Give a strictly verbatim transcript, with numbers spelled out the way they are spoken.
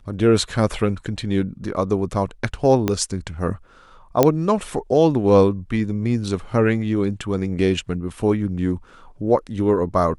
"My dearest Catherine," continued the other without at all listening to her, "I would not for all the world be the means of hurrying you into an engagement before you knew what you were about.